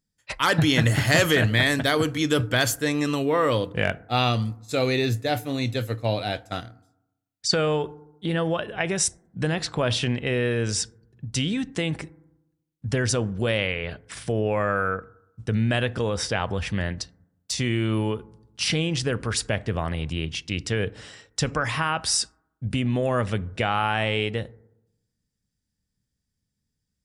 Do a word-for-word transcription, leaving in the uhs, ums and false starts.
I'd be in heaven, man. That would be the best thing in the world. Yeah. Um, so it is definitely difficult at times. So, you know what? I guess the next question is, do you think there's a way for the medical establishment to change their perspective on A D H D, to to perhaps be more of a guide